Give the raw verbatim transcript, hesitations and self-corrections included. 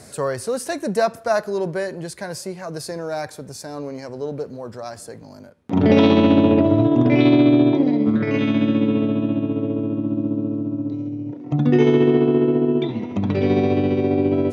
Tori, so let's take the depth back a little bit and just kind of see how this interacts with the sound when you have a little bit more dry signal in it.